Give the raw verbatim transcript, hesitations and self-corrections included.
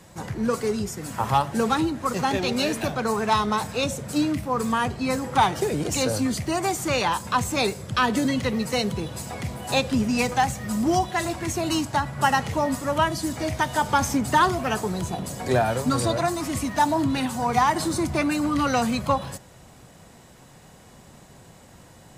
Lo que dicen. Ajá. Lo más importante en este programa es informar y educar. Que si usted desea hacer ayuno intermitente, X dietas, busca al especialista para comprobar si usted está capacitado para comenzar. Claro. Nosotros claro. necesitamos mejorar su sistema inmunológico.